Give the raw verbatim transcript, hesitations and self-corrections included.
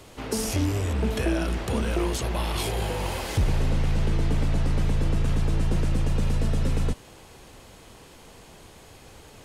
Siente al poderoso bajo.